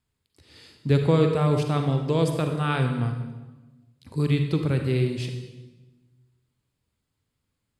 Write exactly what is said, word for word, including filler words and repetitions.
Dėkoju tau už tą maldos tarnavimą, kurį tu pradėjai